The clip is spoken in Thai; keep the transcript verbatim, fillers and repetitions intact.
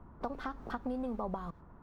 ต้องพักพักนิดนึงเบาๆ